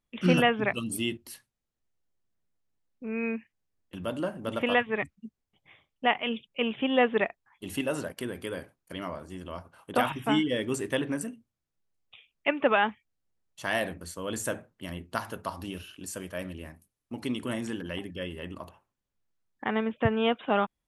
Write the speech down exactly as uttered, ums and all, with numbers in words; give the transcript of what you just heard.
الفيل الأزرق. ترانزيت. مم. البدله البدله الفيل بتاعت الأزرق. لا، الف... الفيل الأزرق. الفيل الازرق. كده كده كريم عبد العزيز لوحده. انت عارف ان تحفة. في جزء ثالث نازل؟ امتى بقى؟ مش عارف، بس هو لسه يعني تحت التحضير، لسه بيتعمل يعني. ممكن يكون هينزل العيد الجاي، عيد الاضحى. أنا مستنياه بصراحة.